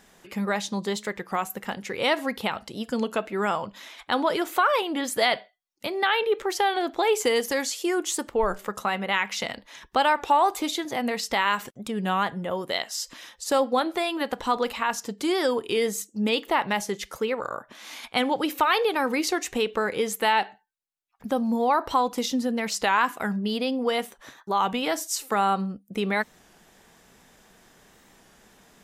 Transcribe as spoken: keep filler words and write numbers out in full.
congressional district across the country, every county. You can look up your own. And what you'll find is that in ninety percent of the places, there's huge support for climate action. But our politicians and their staff do not know this. So one thing that the public has to do is make that message clearer. And what we find in our research paper is that the more politicians and their staff are meeting with lobbyists from the American